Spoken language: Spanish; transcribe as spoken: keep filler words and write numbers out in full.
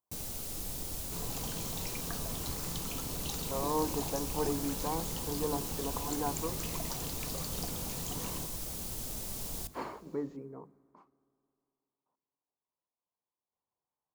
No, ¿qué tal por Evita? Oye, la que la como el gato. Vecino.